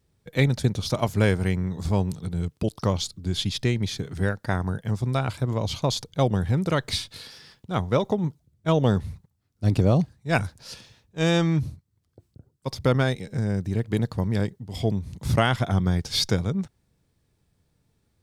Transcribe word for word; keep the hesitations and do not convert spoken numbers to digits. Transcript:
eenentwintigste aflevering van de podcast De Systemische Werkkamer. En vandaag hebben we als gast Elmer Hendricks. Nou, welkom Elmer. Dankjewel. Ja, um, wat bij mij uh, direct binnenkwam, jij begon vragen aan mij te stellen.